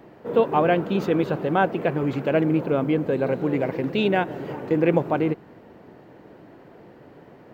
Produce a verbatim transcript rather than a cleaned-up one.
Habrán quince mesas temáticas, nos visitará el ministro de Ambiente de la República Argentina, tendremos paneles